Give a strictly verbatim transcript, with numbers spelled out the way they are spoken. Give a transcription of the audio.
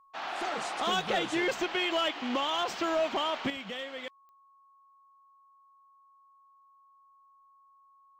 Arcade used to be like master of Heartbeat Gaming.